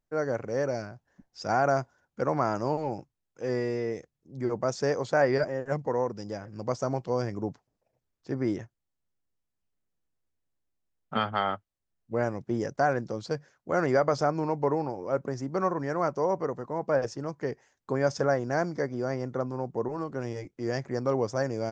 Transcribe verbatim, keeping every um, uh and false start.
la carrera, Sara, pero mano, eh, yo pasé, o sea, era- eran por orden ya, no pasamos todos en grupo. Sí, pilla. Ajá. Bueno, pilla, tal. Entonces, bueno, iba pasando uno por uno. Al principio nos reunieron a todos, pero fue como para decirnos que cómo iba a ser la dinámica, que iban ahí entrando uno por uno, que nos i- iban escribiendo al WhatsApp y nos iban